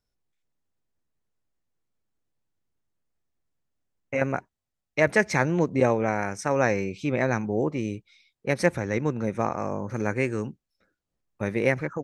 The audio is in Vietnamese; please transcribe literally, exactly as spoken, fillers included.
Em ạ, em chắc chắn một điều là sau này khi mà em làm bố thì em sẽ phải lấy một người vợ thật là ghê gớm, bởi vì em sẽ không